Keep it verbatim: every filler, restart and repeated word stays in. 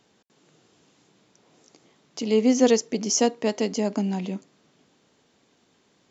телевизоры с пятьдесят пятой диагональю